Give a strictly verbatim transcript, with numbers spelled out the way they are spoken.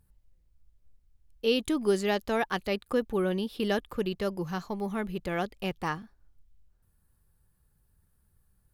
এইটো গুজৰাটৰ আটাইতকৈ পুৰণি শিলত খোদিত গুহাসমূহৰ ভিতৰত এটা।